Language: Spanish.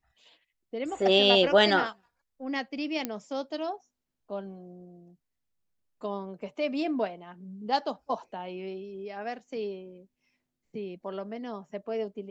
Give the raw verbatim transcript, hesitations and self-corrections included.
Tenemos sí, que hacer la próxima, bueno. una trivia nosotros con, con que esté bien buena, datos posta, y, y a ver si, si por lo menos se puede